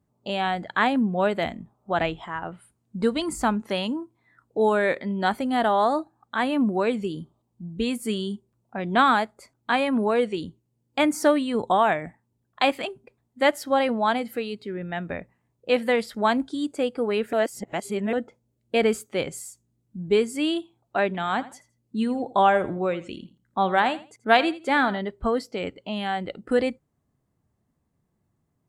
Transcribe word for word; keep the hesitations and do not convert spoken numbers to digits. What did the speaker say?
and I'm more than what I have. Doing something or nothing at all, I am worthy. Busy or not, I am worthy. And so you are. I think that's what I wanted for you to remember. If there's one key takeaway from this episode, it is this. Busy or not, you are worthy. Alright? Write it down on a post-it and put it